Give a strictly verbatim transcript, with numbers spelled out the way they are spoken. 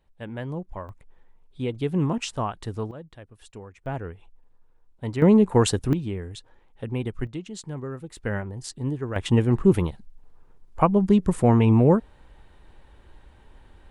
At Menlo Park, he had given much thought to the lead type of storage battery, and during the course of three years had made a prodigious number of experiments in the direction of improving it, probably performing more